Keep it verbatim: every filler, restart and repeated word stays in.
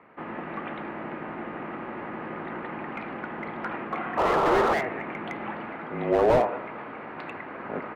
Magic. Voila.